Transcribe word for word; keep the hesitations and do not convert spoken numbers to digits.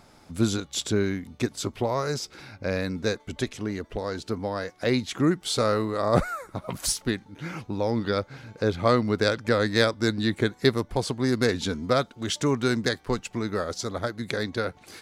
visits to get supplies, and that particularly applies to my age group. So uh, I've spent longer at home without going out than you could ever possibly imagine. But we're still doing back porch bluegrass, and I hope you're going to